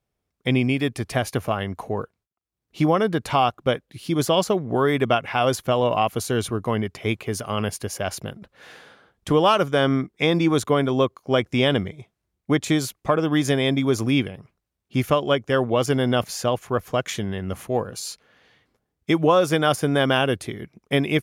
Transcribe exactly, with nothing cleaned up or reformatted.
and he needed to testify in court. He wanted to talk, but he was also worried about how his fellow officers were going to take his honest assessment. To a lot of them, Andy was going to look like the enemy, which is part of the reason Andy was leaving. He felt like there wasn't enough self-reflection in the force. It was an us and them attitude, and if